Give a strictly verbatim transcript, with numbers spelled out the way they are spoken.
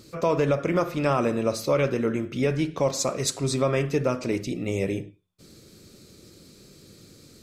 Si trattò della prima finale nella storia delle Olimpiadi corsa esclusivamente da atleti neri.